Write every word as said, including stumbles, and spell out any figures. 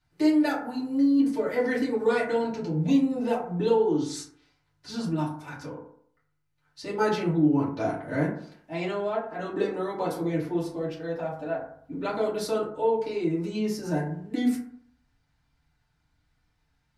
thing that we need for everything, right down to the wind that blows. This is block flat out. So imagine who want that, right? And you know what? I don't blame the robots for going full scorched earth after that. You block out the sun, okay, this is a diff.